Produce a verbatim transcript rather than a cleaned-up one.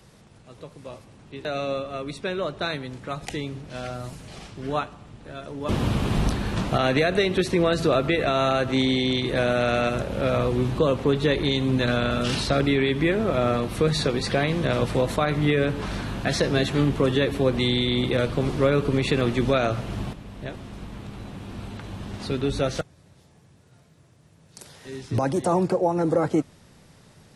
I'll talk about it. Uh, uh, we spend a lot of time in crafting uh, what uh, what. Uh, the other interesting ones to update are the uh, uh, we've got a project in uh, Saudi Arabia, uh, first of its kind, uh, for a five-year asset management project for the uh, Com Royal Commission of Jubail. Yeah. So those are some. Bagi tahun keuangan berakhir.